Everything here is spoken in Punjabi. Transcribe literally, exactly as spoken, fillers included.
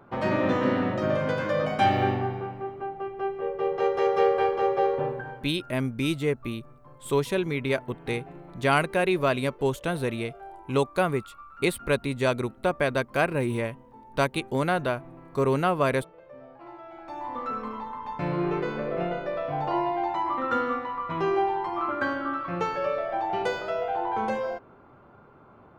ਪੀ ਐੱਮ ਬੀ ਜੇ ਪੀ ਸੋਸ਼ਲ ਮੀਡੀਆ ਉੱਤੇ ਜਾਣਕਾਰੀ ਵਾਲੀਆਂ ਪੋਸਟਾਂ ਜ਼ਰੀਏ ਲੋਕਾਂ ਵਿੱਚ ਇਸ ਪ੍ਰਤੀ ਜਾਗਰੂਕਤਾ ਪੈਦਾ ਕਰ ਰਹੀ ਹੈ ਤਾਂ ਕਿ ਉਨ੍ਹਾਂ ਦਾ ਕੋਰੋਨਾ ਵਾਇਰਸ